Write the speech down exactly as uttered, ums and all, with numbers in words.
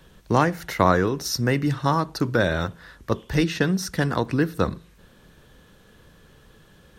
Life trials may be hard to bear, but patience can outlive them.